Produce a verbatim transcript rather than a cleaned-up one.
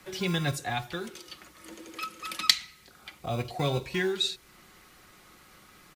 fifteen minutes after, uh, the coil appears.